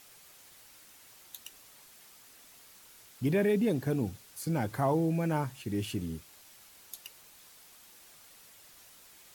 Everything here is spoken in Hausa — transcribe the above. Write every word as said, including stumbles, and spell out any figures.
Gidan Rediyon Kano suna kawo mana shirye-shirye.